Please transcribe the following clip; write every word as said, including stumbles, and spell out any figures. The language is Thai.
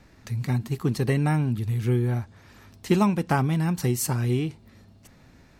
ถึงการที่คุณจะได้นั่งอยู่ในเรือที่ล่องไปตามแม่น้ำใส